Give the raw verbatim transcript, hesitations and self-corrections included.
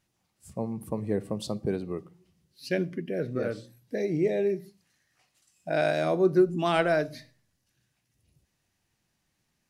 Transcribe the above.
From from here, from Saint Petersburg. Saint Petersburg. Yes. The, here is uh, Avadhut Maharaj.